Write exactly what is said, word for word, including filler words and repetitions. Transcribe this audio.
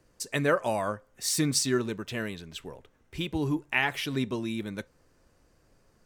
And there are sincere libertarians in this world. People who actually believe in the